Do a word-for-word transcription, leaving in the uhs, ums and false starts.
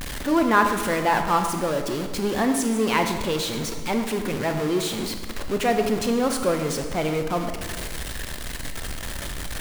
Who would not prefer that possibility to the unceasing agitations and frequent revolutions which are the continual scourges of petty republic?